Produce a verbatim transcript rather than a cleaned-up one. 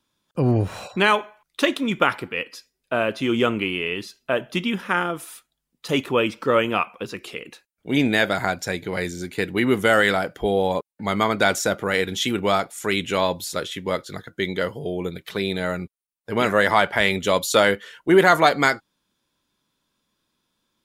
Oh. Now, taking you back a bit uh, to your younger years, uh, did you have takeaways growing up as a kid? We never had takeaways as a kid. We were very like poor. My mum and dad separated and she would work three jobs. Like she worked in like a bingo hall and a cleaner, and they weren't very high paying jobs. So we would have like Mac